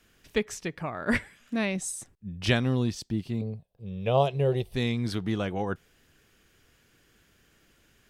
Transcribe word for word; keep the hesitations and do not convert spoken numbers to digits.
fixed a car. Nice. Generally speaking, not nerdy things would be like what we're